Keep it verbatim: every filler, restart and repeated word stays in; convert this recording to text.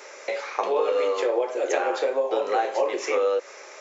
humble, poor picture, what, yeah, don't like all people.